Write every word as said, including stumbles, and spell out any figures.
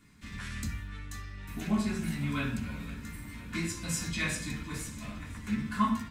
Well, what is an innuendo? It's a suggested whisper. You can't